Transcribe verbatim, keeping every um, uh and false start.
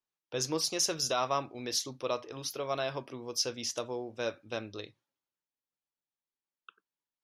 Bezmocně se vzdávám úmyslu podat ilustrovaného průvodce výstavou ve Wembley.